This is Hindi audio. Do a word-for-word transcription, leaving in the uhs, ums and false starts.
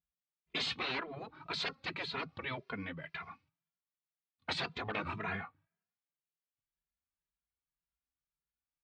इस बार वो असत्य के साथ प्रयोग करने बैठा। असत्य बड़ा घबराया।